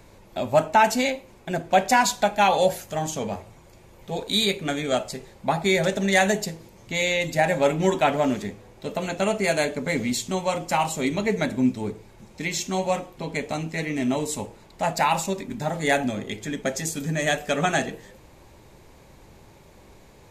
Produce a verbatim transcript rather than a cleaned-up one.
વત્તા છે અને પચાસ ટકા ઓફ ત્રણસો બાર, તો એ એક નવી વાત છે. બાકી હવે તમને યાદ જ છે કે જ્યારે વર્ગમૂળ કાઢવાનું છે તો તમને તરત યાદ આવે કે ભાઈ વીસનો વર્ગ ચારસો, એ મગજમાં જ ઘૂમતું હોય. ત્રીસનો વર્ગ તો કે તંતેરી ને નવસો, તો આ ચારસો ધારો કે યાદ ન હોય, એકચ્યુઅલી પચીસ સુધીને યાદ કરવાના છે.